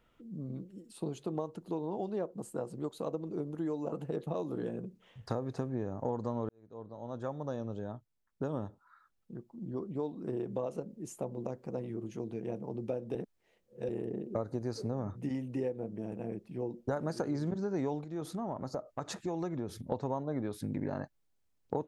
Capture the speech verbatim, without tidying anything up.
Sonuçta mantıklı olan onu yapması lazım. Yoksa adamın ömrü yollarda heba olur yani. Tabii tabii ya. Oradan oraya git, oradan. Ona can mı dayanır ya? Değil mi? Yok, yo- Yol, e, bazen İstanbul'da hakikaten yorucu oluyor. Yani onu ben de e, Fark ediyorsun değil mi? değil diyemem yani. Evet, yol Ya mesela İzmir'de de yol gidiyorsun ama mesela açık yolda gidiyorsun. Otobanda gidiyorsun gibi yani. O